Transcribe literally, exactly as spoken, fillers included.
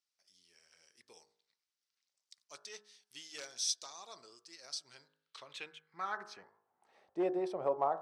i, øh, i bogen. Og det vi øh, starter med, det er simpelthen content marketing. Det er det, som Help Marketing